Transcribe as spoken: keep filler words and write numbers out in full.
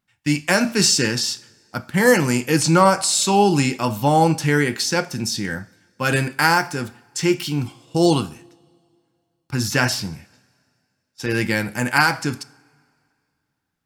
The emphasis apparently is not solely a voluntary acceptance here, but an act of taking hold of it, possessing it. Say it again, an act of